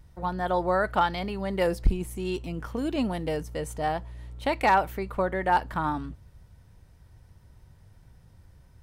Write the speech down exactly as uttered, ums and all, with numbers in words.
one that'll work on any Windows P C, including Windows Vista, check out freequarter dot com.